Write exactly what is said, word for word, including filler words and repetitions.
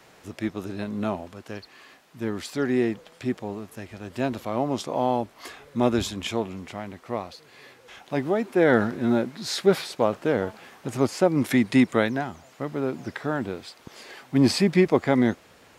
The people they didn't know, but they, there was thirty-eight people that they could identify, almost all mothers and children trying to cross. Like right there in that swift spot there, it's about seven feet deep right now, right where the, the current is. When you see people coming